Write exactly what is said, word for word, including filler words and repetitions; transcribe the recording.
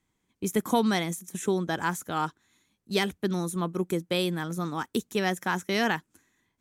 hvis det kommer en situasjon der jeg skal hjelpe noen som har brukket bein eller sånn, og jeg ikke vet hva jeg skal gjøre,